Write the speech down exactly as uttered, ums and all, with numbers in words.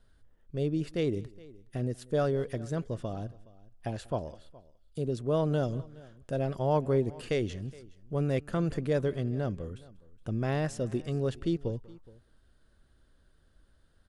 may be stated, and its failure exemplified, as follows. It is well known that on all great occasions, when they come together in numbers, the mass of the English people